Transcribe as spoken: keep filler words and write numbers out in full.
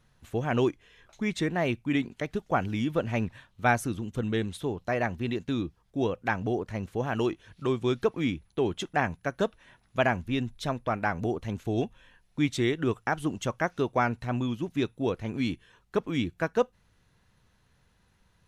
phố Hà Nội. Quy chế này quy định cách thức quản lý, vận hành và sử dụng phần mềm sổ tay đảng viên điện tử của Đảng bộ thành phố Hà Nội đối với cấp ủy, tổ chức đảng các cấp và đảng viên trong toàn Đảng bộ thành phố. Quy chế được áp dụng cho các cơ quan tham mưu giúp việc của Thành ủy, cấp ủy các cấp.